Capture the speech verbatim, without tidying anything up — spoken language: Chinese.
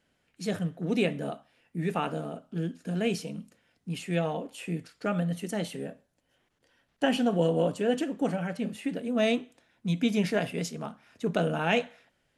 一些很古典的语法的的类型，你需要去专门的去再学。但是呢，我我觉得这个过程还是挺有趣的，因为你毕竟是在学习嘛，就本来